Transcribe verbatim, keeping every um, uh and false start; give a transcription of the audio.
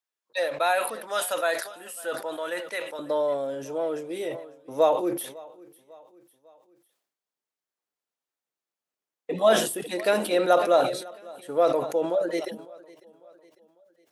Eh, bah écoute, moi ça va être plus euh, pendant l'été, pendant juin ou juillet, voire août. Et moi je suis quelqu'un qui aime la plage. Tu vois, donc pour moi l'été.